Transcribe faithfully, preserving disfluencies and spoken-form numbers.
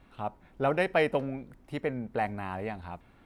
ครับแล้วได้ไปตรงที่เป็นแปลงนาหรือยังครับ